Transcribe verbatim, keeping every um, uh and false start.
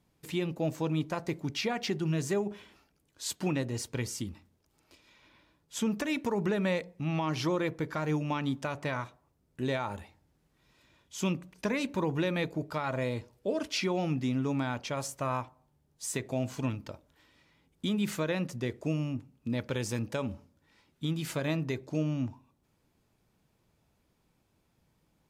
fie în conformitate cu ceea ce Dumnezeu spune despre sine. Sunt trei probleme majore pe care umanitatea le are. Sunt trei probleme cu care orice om din lumea aceasta se confruntă, indiferent de cum ne prezentăm, indiferent de cum